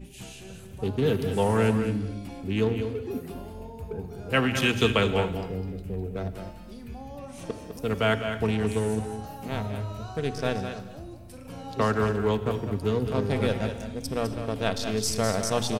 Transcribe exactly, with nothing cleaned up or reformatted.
They did. Lauren Leal. Every chance goes by Lauren. Let's go with that. Center back, twenty years old. Yeah, yeah. Pretty exciting. Starter in the World Cup for Brazil. Okay, good. That, that's what I was about that. She is start. I saw she